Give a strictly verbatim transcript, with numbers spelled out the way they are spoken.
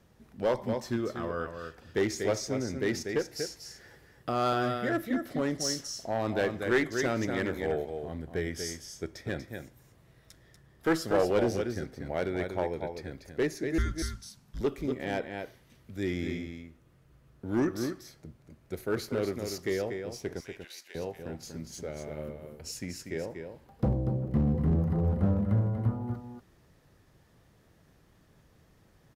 Welcome, Welcome to, to our, our bass, bass lesson, lesson and bass, and bass tips. tips. Uh, uh, here are a few, few points, points on that, on that great, great sounding, sounding interval, interval on the bass, on the, bass the tenth. The tenth. First of all, what is a tenth and why do they call it a tenth? Basically, it's looking at the root, the first note of the scale, let's take a major scale, for instance, uh, a C scale.